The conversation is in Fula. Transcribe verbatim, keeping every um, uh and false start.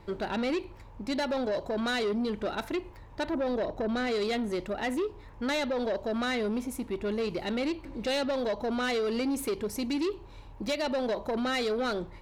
to Amérique, didabongo ko maayo Nil to Afrique, tatabongo ko maayo Yangtze to Asie, nayabongo ko maayo Mississippi to leydi Amérique, joyabongo ko maayo Yenisei to Sibiri, jegabongo ko maayo Wang